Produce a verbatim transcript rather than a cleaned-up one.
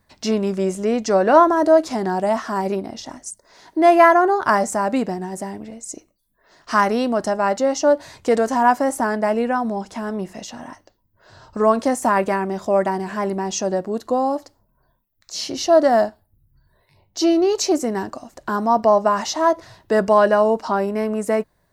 جینی ویزلی جلو آمد و کنار هری نشست. نگران و عصبی به نظر می رسید. هری متوجه شد که دو طرف صندلی را محکم می فشارد. رون که سرگرم خوردن حلیمش شده بود گفت: چی شده؟ جینی چیزی نگفت، اما با وحشت به بالا و پایین میز